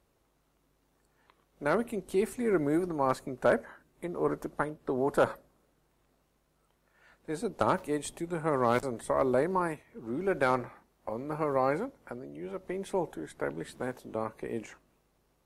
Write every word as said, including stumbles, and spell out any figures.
Now we can carefully remove the masking tape in order to paint the water. There's a dark edge to the horizon, so I lay my ruler down on the horizon and then use a pencil to establish that darker edge.